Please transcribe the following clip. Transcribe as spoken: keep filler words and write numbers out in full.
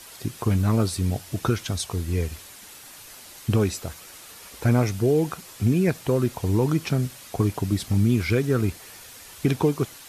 koje nalazimo u kršćanskoj vjeri. Doista, taj naš Bog nije toliko logičan koliko bismo mi željeli ili koliko